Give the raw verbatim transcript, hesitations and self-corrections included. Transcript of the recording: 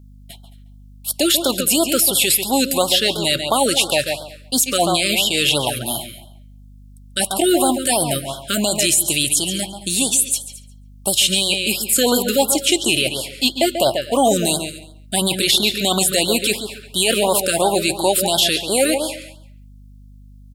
В то, что где-то существует волшебная палочка, исполняющая желание. Открою вам тайну, она действительно есть. Точнее, их целых двадцать четыре, и это руны. Они пришли к нам из далеких первого-второго веков нашей эры